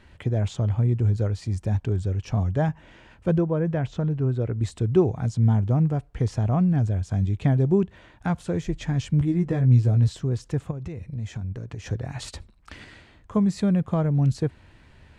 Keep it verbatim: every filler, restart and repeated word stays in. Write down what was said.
که در سالهای دو هزار و سیزده دو هزار و چهارده و دوباره در سال دو هزار و بیست و دو از مردان و پسران نظرسنجی کرده بود، افزایش چشمگیری در میزان سوء استفاده نشان داده شده است. کمیسیون کار منصف